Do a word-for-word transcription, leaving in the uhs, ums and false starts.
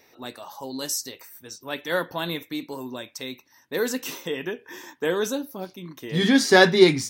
like a holistic, like there are plenty of people who like take, there was a kid, there was a fucking kid. You just said the exact